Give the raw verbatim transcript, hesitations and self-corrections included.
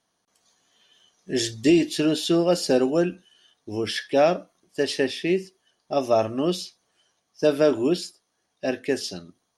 Jeddi yettlusu aserwal bu cekkaṛ, tacacit, abernus, tabagust, arkasen.